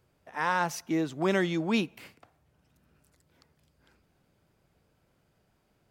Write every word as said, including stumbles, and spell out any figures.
Ask is, when are you weak?